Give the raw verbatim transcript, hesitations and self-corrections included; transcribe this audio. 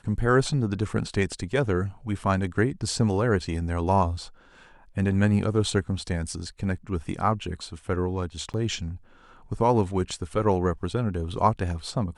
comparison of the different states together, we find a great dissimilarity in their laws, and in many other circumstances connected with the objects of federal legislation, with all of which the federal representatives ought to have some